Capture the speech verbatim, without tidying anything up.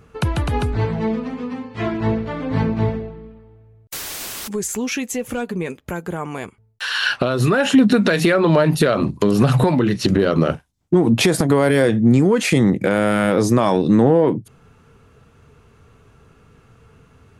Вы слушаете фрагмент программы. А знаешь ли ты Татьяну Монтян? Знакома ли тебе она? Ну, честно говоря, не очень э, знал, но...